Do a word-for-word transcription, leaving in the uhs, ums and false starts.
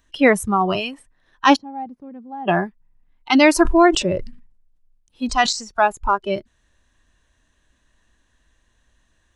Here, Smallways, I shall write a sort of letter. And there's her portrait. He touched his breast pocket.